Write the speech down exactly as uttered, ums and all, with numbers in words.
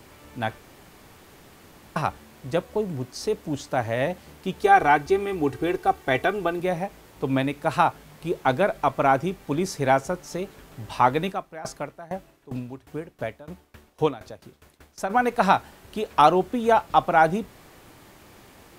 न कहा जब कोई मुझसे पूछता है कि क्या राज्य में मुठभेड़ का पैटर्न बन गया है, तो मैंने कहा कि अगर अपराधी पुलिस हिरासत से भागने का प्रयास करता है तो मुठभेड़ पैटर्न होना चाहिए। शर्मा ने कहा कि आरोपी या अपराधी